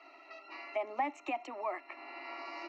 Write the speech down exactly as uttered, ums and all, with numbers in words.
Then let's get to work.